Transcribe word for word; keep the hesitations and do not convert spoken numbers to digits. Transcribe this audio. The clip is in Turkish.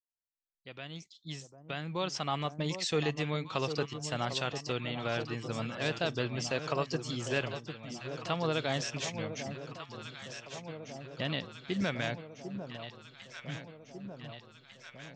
Ya ben ilk iz ben bu arada sana anlatma ilk söylediğim oyun Call of Duty. Sen Uncharted örneğini verdiğin zaman. Evet abi ben mesela Call of Duty'yi izlerim. Tam olarak aynısını düşünüyorum şu an. Yani bilmem ya.